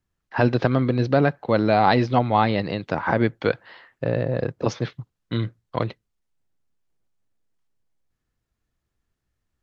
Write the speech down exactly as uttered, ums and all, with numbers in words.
هل ده تمام بالنسبة لك ولا عايز نوع معين انت حابب؟ آه، تصنيف. امم قولي.